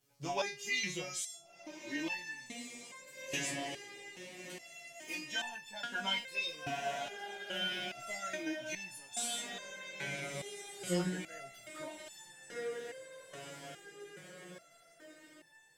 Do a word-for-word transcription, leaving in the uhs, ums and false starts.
the way Jesus related his life. In John chapter nineteen, we find that Jesus was nailed to the cross.